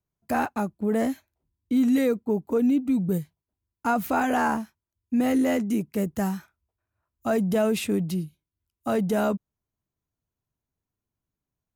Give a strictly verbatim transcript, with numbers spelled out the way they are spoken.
ká àkúrẹ́ ilé kòkó ní dùgbẹ̀ afárá mẹ́lẹ́dì kẹta ọjà ọ̀ṣọ́dì ọjà